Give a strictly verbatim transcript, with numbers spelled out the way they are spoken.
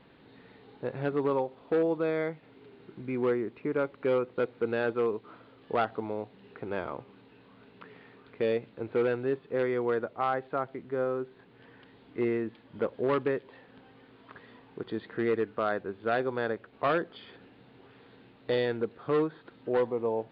It has a little hole there. It'll be where your tear duct goes. That's the nasolacrimal canal. Okay, and so then this area where the eye socket goes is the orbit, which is created by the zygomatic arch and the post-orbital